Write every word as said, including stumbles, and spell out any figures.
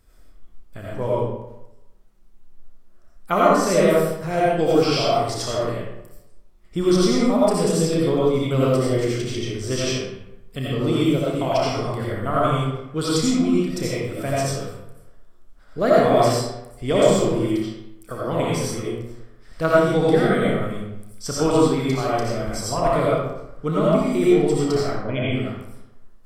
End quote. Alexeyev had overshot his target. He was too optimistic about the military strategic position, and believed that the Austrian-Hungarian army was too weak to take the offensive. Likewise, he also believed, erroneously, that the Bulgarian army, supposedly tied to Thessalonica, would not be able to attack Romania.